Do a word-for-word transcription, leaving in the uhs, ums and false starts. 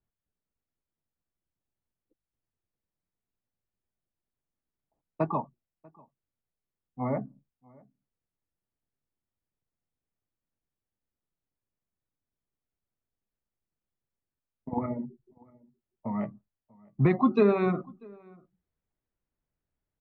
D'accord. Ouais. Ouais. Ouais. Ben écoute, euh,